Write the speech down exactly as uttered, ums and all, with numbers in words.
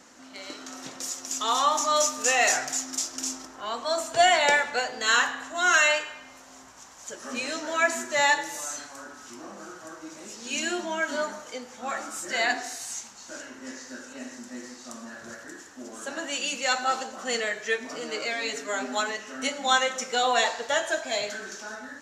Okay. Almost there. Almost there, but not quite. It's a few more steps. Few more little important steps. Some of the Easy Off Oven Cleaner dripped in the areas where I wanted, didn't want it to go at, but that's okay.